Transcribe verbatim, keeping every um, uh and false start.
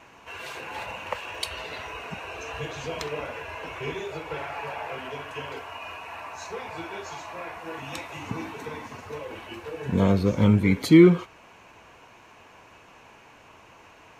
Pitch is on the way. It is a fastball, but you don't get it. Swings and misses strike for the Yankees. Leave the bases closed. Now the M V two.